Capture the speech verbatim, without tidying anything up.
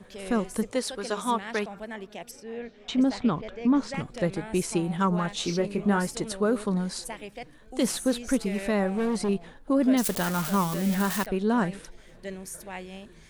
felt that this was a heartbreak. She must not, must not let it be seen how much she recognized its woefulness. This was pretty fair Rosie, who had never done a harm in her happy life.